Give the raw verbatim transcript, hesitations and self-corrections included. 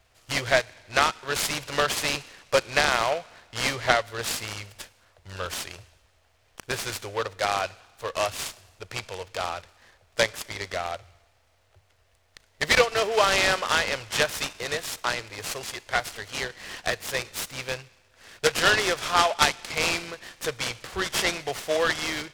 You had not received mercy, but now you have received mercy. This is the word of God for us, the people of God. Thanks be to God. If you don't know who I am, I am Jesse Innes. I am the associate pastor here at Saint Stephen. The journey of how I came to be preaching before you